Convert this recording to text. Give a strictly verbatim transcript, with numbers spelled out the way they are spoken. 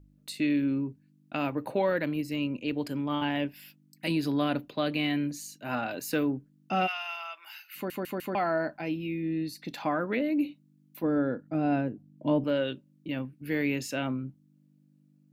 to uh, record. I'm using Ableton Live. I use a lot of plugins. Uh, so um, for, for, for, for guitar, I use Guitar Rig for uh, all the, you know, various um,